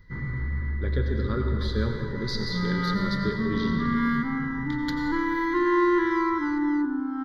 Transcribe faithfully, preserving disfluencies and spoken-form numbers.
La cathédrale conserve pour l'essentiel son aspect originel.